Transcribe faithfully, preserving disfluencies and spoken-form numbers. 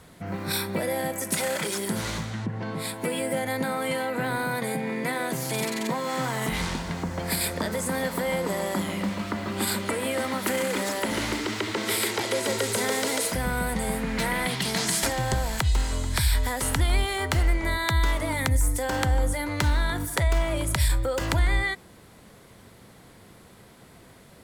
What I have to tell you? Well, you gotta know you're running, nothing more. Love is not a failure, but you are my failure. I guess that the time is gone and I can't stop. I sleep in the night and the stars in my face, but when